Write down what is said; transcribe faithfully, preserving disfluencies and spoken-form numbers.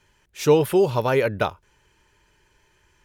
شؤفو ہوائی اڈا